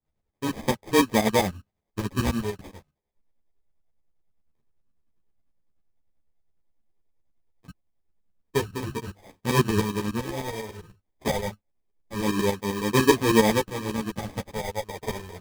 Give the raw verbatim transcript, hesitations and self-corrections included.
सबसे ज्यादा है, वैसे भी लोग